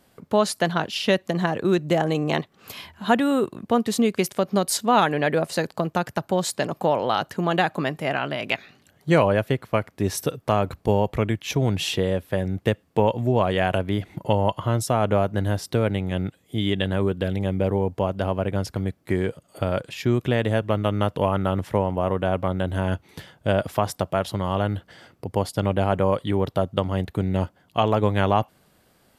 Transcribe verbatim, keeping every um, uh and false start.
posten har skött den här utdelningen. Har du, Pontus Nyqvist, fått något svar nu när du har försökt kontakta posten och kolla att hur man där kommenterar läget? Ja, jag fick faktiskt tag på produktionschefen Teppo Vuojärvi och han sa då att den här störningen i den här utdelningen beror på att det har varit ganska mycket uh, sjukledighet bland annat och annan frånvaro där bland den här uh, fasta personalen på posten och det har då gjort att de har inte kunnat alla gånger lappa